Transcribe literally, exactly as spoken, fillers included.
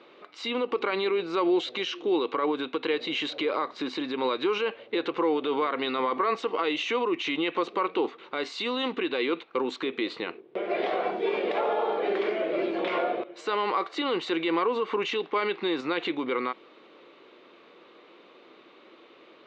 Активно патронирует заволжские школы, проводит патриотические акции среди молодежи, это проводы в армии новобранцев, а еще вручение паспортов, а силы им придает русская песня. Самым активным Сергей Морозов вручил памятные знаки губернатора.